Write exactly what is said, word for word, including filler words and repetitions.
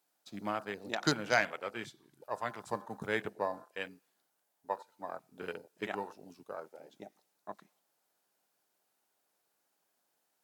die maatregelen ja. kunnen zijn. Maar dat is afhankelijk van het concrete plan en wat zeg maar, de ecologische ja. onderzoeken uitwijzen. Ja, oké. Okay.